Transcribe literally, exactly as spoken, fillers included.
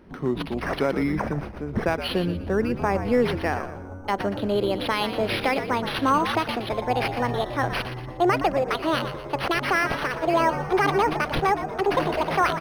Coastal studies since its inception thirty-five years ago. That's when Canadian scientists started flying small sections of the British Columbia coast. They marked the route by hand, took snapshots, shot video, and got it notes about the slope and consistence with the soil.